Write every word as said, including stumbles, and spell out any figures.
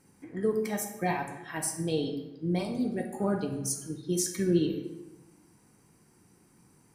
Lucas Grabbe has made many recordings in his career.